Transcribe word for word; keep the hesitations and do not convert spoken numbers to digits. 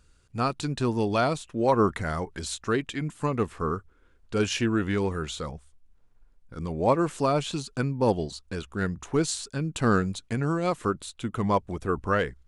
Not until the last water cow is straight in front of her does she reveal herself, and the water flashes and bubbles as Grim twists and turns in her efforts to come up with her prey.